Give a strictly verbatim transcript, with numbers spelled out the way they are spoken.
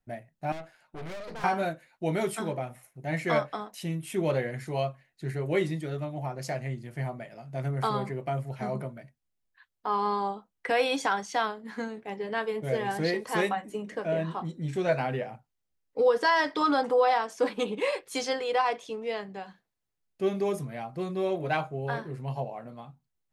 美。当然，我没有他们，我没有去过班夫，但是听去过的人说，就是我已经觉得温哥华的夏天已经非常美了，但他们说这个班夫还要更美。哦，可以想象，感觉那边自然生态环境特别好。呃、你你住在哪里啊？我在多伦多呀，所以其实离得还挺远的。多伦多怎么样？多伦多五大湖有什么好玩的吗？